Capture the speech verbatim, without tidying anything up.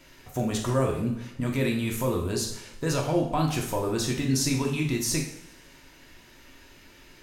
platform is growing and you're getting new followers, there's a whole bunch of followers who didn't see what you did six